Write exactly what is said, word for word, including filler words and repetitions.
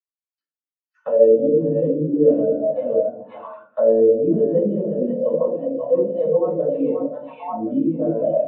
حديثة حديثة ثانية في السفر بالنسبة لي هي طبعا فتيات، ودي